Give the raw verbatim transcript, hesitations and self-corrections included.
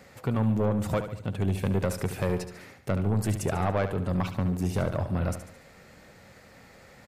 aufgenommen worden. Freut mich natürlich, wenn dir das gefällt. Dann lohnt sich die Arbeit und dann macht man mit Sicherheit auch mal das